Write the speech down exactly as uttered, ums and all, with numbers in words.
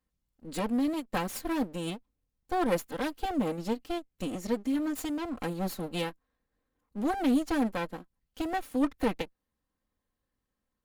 جب میں نے تاثرات دیے تو ریستوراں کے مینیجر کے تیز رد عمل سے میں مایوس ہو گیا۔ وہ نہیں جانتا تھا کہ میں فوڈ کرٹک